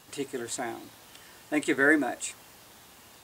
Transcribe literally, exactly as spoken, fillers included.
particular sound. Thank you very much.